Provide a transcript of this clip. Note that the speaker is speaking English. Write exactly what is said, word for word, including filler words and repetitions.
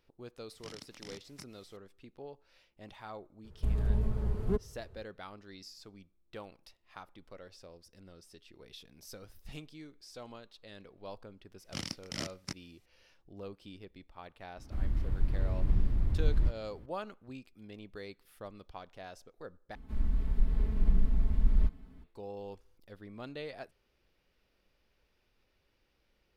with those sort of situations and those sort of people, and how we can set better boundaries so we don't have to put ourselves in those situations. So thank you so much, and welcome to this episode of the Low Key Hippie Podcast. I'm Trevor Carroll. Took a one week mini break from the podcast, but we're back. Goal every Monday at